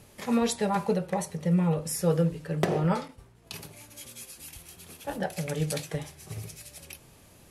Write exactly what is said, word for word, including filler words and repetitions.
Pa možete ovako da pospete malo sodom bikarbonom, pa da oribate